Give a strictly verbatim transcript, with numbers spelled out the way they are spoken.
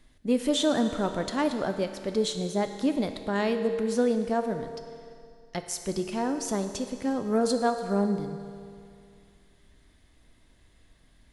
The official and proper title of the expedition is that given it by the Brazilian government, Expedição Científica Roosevelt Rondon.